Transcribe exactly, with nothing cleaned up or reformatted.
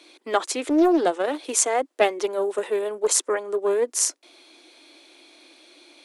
"Not even your lover?" he said, bending over her and whispering the words.